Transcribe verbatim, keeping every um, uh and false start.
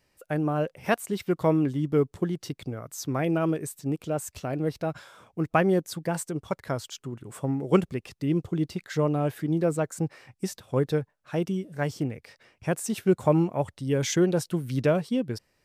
Einmal herzlich willkommen, liebe Politik-Nerds. Mein Name ist Niklas Kleinwächter und bei mir zu Gast im Podcast-Studio vom Rundblick, dem Politikjournal für Niedersachsen, ist heute Heidi Reichinek. Herzlich willkommen auch dir. Schön, dass du wieder hier bist.